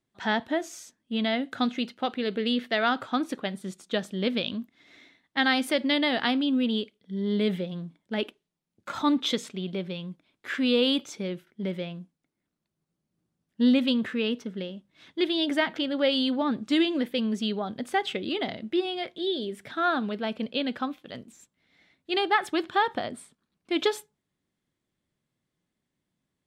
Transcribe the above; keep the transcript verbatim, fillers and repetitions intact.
purpose, you know, contrary to popular belief, there are consequences to just living. And I said, no, no, I mean really living, like consciously living, creative living. Living creatively, living exactly the way you want, doing the things you want, et cetera. You know, being at ease, calm, with like an inner confidence. You know, that's with purpose. So just